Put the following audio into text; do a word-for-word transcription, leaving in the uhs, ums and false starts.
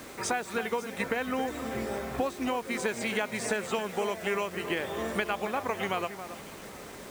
Ξάσει στο τελικό του κυπέλλου, πώς νιώθεις εσύ για τη σεζόν που ολοκληρώθηκε με τα πολλά προβλήματα?